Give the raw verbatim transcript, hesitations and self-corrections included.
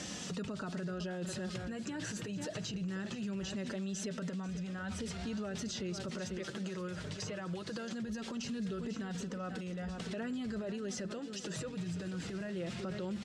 ТПК продолжаются. На днях состоится очередная приемочная комиссия по домам двенадцать и двадцать шесть по проспекту Героев. Все работы должны быть закончены до пятнадцатого апреля. Ранее говорилось о том, что все будет сдано в феврале. Потом